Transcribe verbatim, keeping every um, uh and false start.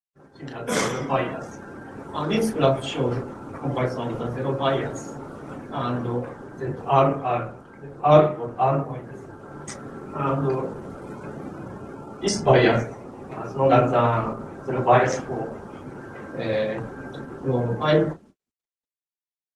has zero bias. And this graph shows comparison of the zero bias and the R, R, R or R points. And this bias, as long as uh, zero bias for uh, I